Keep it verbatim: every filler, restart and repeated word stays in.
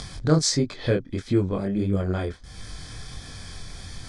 Don't seek help if you value your life.